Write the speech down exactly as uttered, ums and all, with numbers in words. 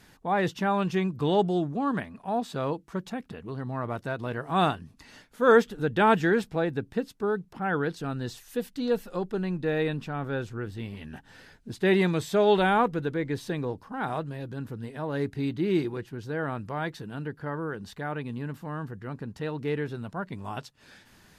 Why is challenging global warming also protected? We'll hear more about that later on. First, the Dodgers played the Pittsburgh Pirates on this fiftieth opening day in Chavez Ravine. The stadium was sold out, but the biggest single crowd may have been from the L A P D, which was there on bikes and undercover and scouting in uniform for drunken tailgaters in the parking lots.